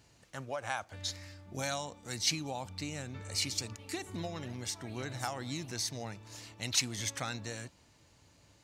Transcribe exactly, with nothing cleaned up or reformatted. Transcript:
And what happens? Well, she walked in. She said, "Good morning, Mister Wood. How are you this morning?" And she was just trying to